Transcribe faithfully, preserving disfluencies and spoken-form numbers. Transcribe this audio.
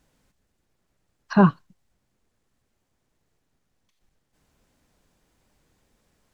ค่ะ